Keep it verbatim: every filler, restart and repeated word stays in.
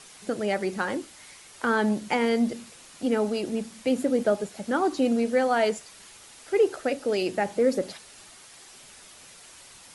consistently every time. Um, and, you know, we, we basically built this technology, and we realized pretty quickly that there's a